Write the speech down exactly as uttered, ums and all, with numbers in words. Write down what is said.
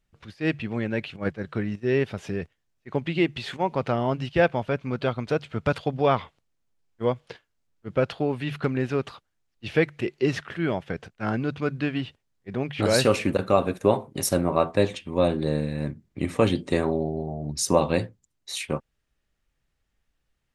pousser. Et puis bon, il y en a qui vont être alcoolisés. Enfin, c'est c'est compliqué. Et puis souvent, quand tu as un handicap, en fait, moteur comme ça, tu peux pas trop boire. Tu vois? Tu peux pas trop vivre comme les autres. Ce qui fait que tu es exclu, en fait. Tu as un autre mode de vie. Et donc, tu Bien sûr, je restes. suis d'accord avec toi. Et ça me rappelle, tu vois, les- une fois j'étais en soirée sur